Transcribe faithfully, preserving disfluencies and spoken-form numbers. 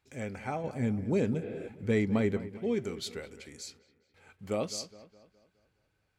and how and when they might employ those strategies. Thus,